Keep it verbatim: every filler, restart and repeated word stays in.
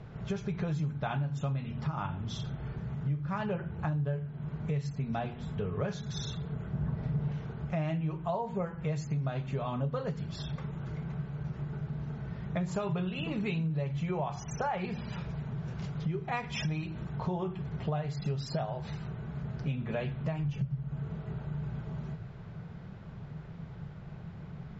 just because you've done it so many times, you kind of underestimate the risks and you overestimate your own abilities. And so believing that you are safe, you actually could place yourself in great danger.